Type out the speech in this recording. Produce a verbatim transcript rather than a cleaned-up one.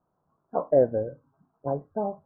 However, by South